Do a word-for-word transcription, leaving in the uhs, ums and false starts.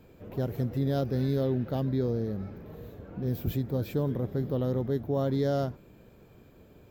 Que Argentina ha tenido algún cambio de, de su situación respecto a la agropecuaria.